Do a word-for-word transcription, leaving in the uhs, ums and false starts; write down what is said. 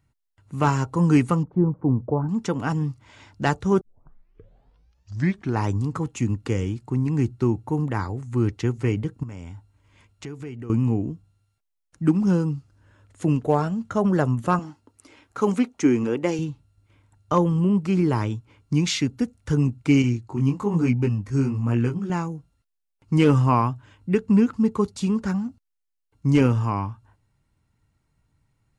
Và con người văn chương phùng quán trong anh đã thôi viết lại những câu chuyện kể của những người tù Côn Đảo vừa trở về đất mẹ, trở về đội ngũ. Đúng hơn, Phùng Quán không làm văn, không viết truyện ở đây. Ông muốn ghi lại những sự tích thần kỳ của những con người bình thường mà lớn lao. Nhờ họ, đất nước mới có chiến thắng. Nhờ họ,